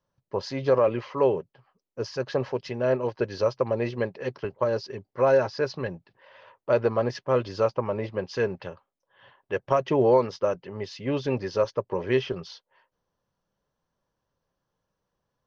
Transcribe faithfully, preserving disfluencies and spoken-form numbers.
procedurally flawed, as Section forty-nine of the Disaster Management Act requires a prior assessment by the Municipal Disaster Management Center. The party warns that misusing disaster provisions